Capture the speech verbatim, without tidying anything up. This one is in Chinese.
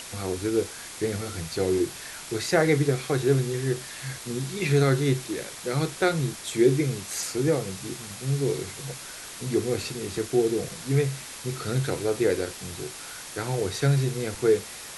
的话，我觉得人也会很焦虑。我下一个比较好奇的问题是，你意识到这一点，然后当你决定你辞掉你第一份工作的时候，你有没有心里一些波动？因为你可能找不到第二家工作，然后我相信你也会